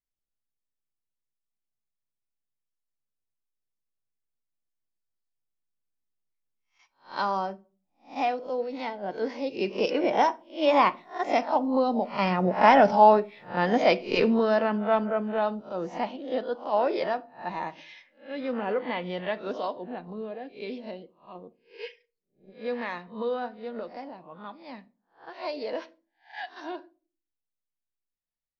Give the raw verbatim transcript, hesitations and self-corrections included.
Ờ, theo tôi nha là tôi thấy kiểu kiểu vậy đó, nghĩa là nó sẽ không mưa một ào một cái rồi thôi, mà nó sẽ kiểu mưa râm râm râm râm từ sáng cho tới tối vậy đó. Và nói chung là lúc nào nhìn ra cửa sổ cũng là mưa đó, kiểu vậy. Ừ. Nhưng mà mưa nhưng được cái là vẫn nóng nha, nó hay vậy đó.